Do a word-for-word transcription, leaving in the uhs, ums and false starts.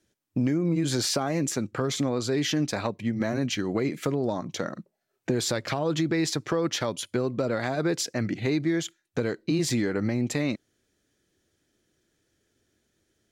Noom uses science and personalization to help you manage your weight for the long term. Their psychology-based approach helps build better habits and behaviors that are easier to maintain.